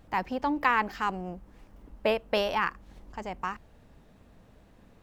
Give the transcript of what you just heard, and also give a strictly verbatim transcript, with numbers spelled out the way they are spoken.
แต่พี่ต้องการคำเป๊ะๆอ่ะเข้าใจปะ